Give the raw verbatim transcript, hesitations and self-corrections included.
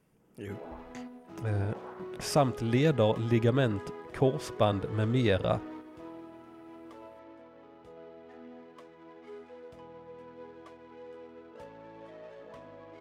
Jo. Eh, samt leder, ligament, korsband med mera.